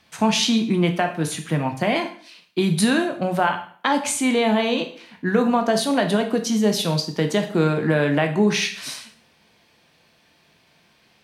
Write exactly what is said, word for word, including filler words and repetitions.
franchi une étape supplémentaire. Et deux, on va accélérer l'augmentation de la durée de cotisation. C'est-à-dire que le, la gauche